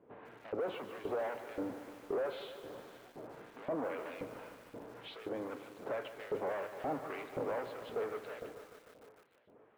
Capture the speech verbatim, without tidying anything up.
This would result in less fundraising, saving the taxpayers a lot of concrete, but also save the taxpayers.